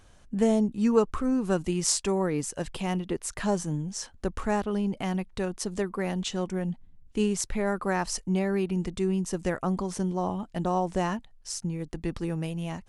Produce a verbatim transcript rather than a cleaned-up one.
Then you approve of these stories of candidates' cousins, the prattling anecdotes of their grandchildren, these paragraphs narrating the doings of their uncles-in-law, and all that?" sneered the bibliomaniac.